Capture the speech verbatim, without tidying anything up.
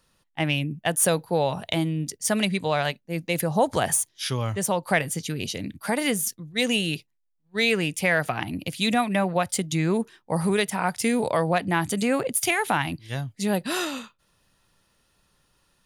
I mean, that's so cool. And so many people are like, they, they feel hopeless. Sure. This whole credit situation. Credit is really, really terrifying. If you don't know what to do or who to talk to or what not to do, it's terrifying. Yeah. Because you're like, oh,